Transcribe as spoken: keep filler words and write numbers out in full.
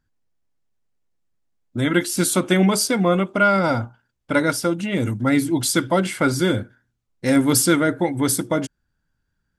Lembra que você só tem uma semana para para gastar o dinheiro, mas o que você pode fazer é você vai co- você pode